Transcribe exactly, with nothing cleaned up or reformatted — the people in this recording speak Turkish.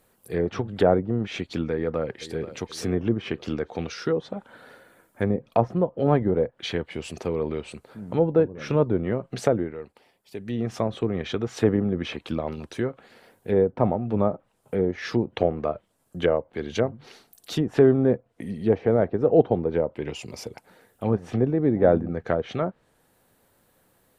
e, Hı çok hı. gergin bir şekilde ya da işte çok sinirli bir şekilde konuşuyorsa hani aslında ona göre şey yapıyorsun, tavır alıyorsun. Ama bu da şuna dönüyor. Misal veriyorum. İşte bir insan sorun yaşadı, sevimli bir şekilde anlatıyor. E, tamam buna e, şu tonda cevap vereceğim. Ki sevimli yaşayan herkese o tonda cevap veriyorsun mesela. Ama Evet. sinirli biri geldiğinde karşına